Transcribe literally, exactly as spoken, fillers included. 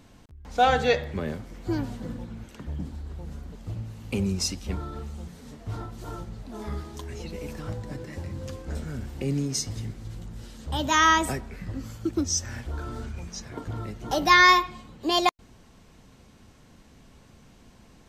Sadece... Maya. Hı. En iyisi kim? Hayır Eda, hadi hadi. En iyisi kim? Eda. Ay, Serkan. Serkan. Eda. Eda. Melo.